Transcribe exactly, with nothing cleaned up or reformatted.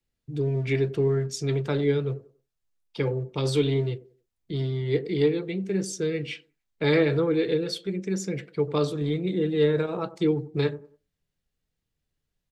de um diretor de cinema italiano, que é o Pasolini. E, e ele é bem interessante. É, não, ele, ele é super interessante, porque o Pasolini, ele era ateu, né?